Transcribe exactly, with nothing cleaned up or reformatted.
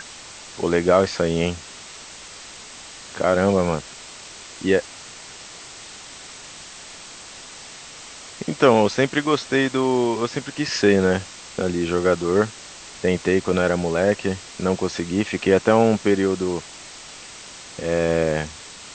Pô, legal isso aí, hein? Caramba, mano. E é- Então, eu sempre gostei do. Eu sempre quis ser, né? Ali, jogador. Tentei quando eu era moleque, não consegui. Fiquei até um período